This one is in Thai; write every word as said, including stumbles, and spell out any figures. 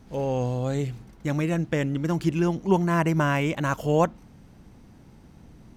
โอ้ยยังไม่ดันเป็นยังไม่ต้องคิดเรื่องล่วงหน้าได้ไหมอนาคต